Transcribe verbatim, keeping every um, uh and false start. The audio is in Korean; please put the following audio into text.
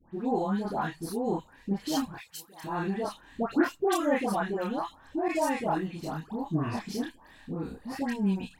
그리고 원서도 안 쓰고 시험 같이 보자. 그래서 고스프로그램에서 만들어서 회사에도 알리지도 않고 사실은 사장님이